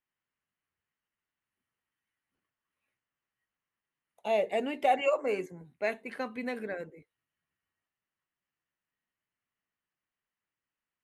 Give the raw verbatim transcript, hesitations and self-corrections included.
É, é no interior mesmo, perto de Campina Grande.